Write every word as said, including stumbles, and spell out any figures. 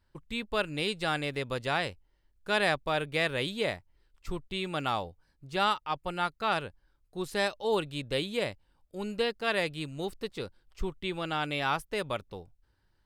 छुट्टी पर नेईं जाने दे बजाए घरै पर गै रेहियै छुट्टी मनाओ जां अपना घर कुसै होर गी देइयै उं'दे घरै गी मुफ्त च छुट्टी मनाने आस्तै बरतो।